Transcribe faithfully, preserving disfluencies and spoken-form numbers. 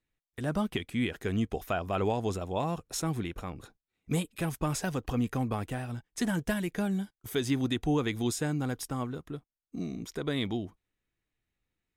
La Banque Q est reconnue pour faire valoir vos avoirs sans vous les prendre. Mais quand vous pensez à votre premier compte bancaire, tu sais, dans le temps à l'école, là, vous faisiez vos dépôts avec vos scènes dans la petite enveloppe. Hum, c'était bien beau.